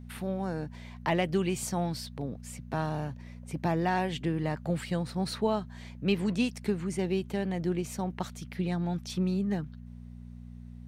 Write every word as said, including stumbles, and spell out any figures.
fond, euh, à l'adolescence, bon, c'est pas, c'est pas l'âge de la confiance en soi, mais vous dites que vous avez été un adolescent particulièrement timide.